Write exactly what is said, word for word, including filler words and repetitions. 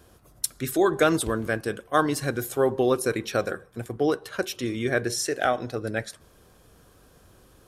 Before guns were invented, armies had to throw bullets at each other, and if a bullet touched you, you had to sit out until the next one.